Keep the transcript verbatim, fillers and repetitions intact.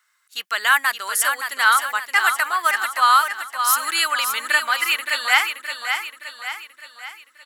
இப்பெல்லாம் நான் தோசை ஊத்துனா வட்ட வட்டமா வருதுப்பா. சூரிய ஒளி மின்ற மாதிரி இருக்குல்ல.